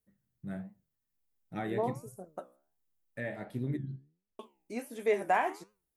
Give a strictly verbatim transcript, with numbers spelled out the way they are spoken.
né? Aí aquilo, Nossa Senhora. é, aquilo me Isso de verdade?